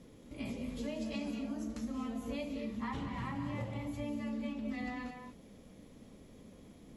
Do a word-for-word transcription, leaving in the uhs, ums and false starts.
Which is used to say I'm, I'm here and saying something. Uh,